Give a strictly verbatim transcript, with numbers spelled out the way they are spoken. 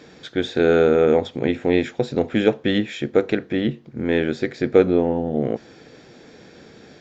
Parce que ça, en ce moment, ils font, je crois que c'est dans plusieurs pays, je sais pas quel pays, mais je sais que c'est pas dans.